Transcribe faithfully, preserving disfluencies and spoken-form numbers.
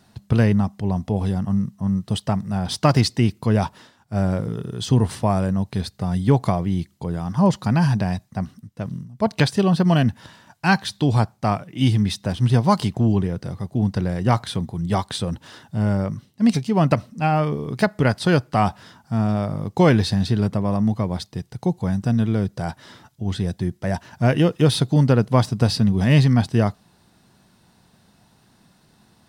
play-nappulan pohjaan on, on tuosta statistiikkoja surffailen oikeastaan joka viikko ja on hauska nähdä, että, että podcastilla on semmoinen X tuhatta ihmistä, semmoisia vakikuulijoita, joka kuuntelee jakson kuin jakson. Ja mikä kivointa, käppyrät sojottaa koilliseen sillä tavalla mukavasti, että koko ajan tänne löytää uusia tyyppejä. Jos sä kuuntelet vasta tässä niin kuin ensimmäistä jaksoa,